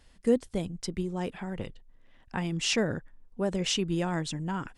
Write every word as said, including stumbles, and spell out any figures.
Good thing to be light-hearted, I am sure, whether she be ours or not.